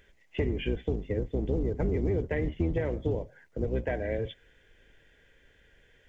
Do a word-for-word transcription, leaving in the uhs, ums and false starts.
谢女士送钱送东西，他们有没有担心这样做可能会带来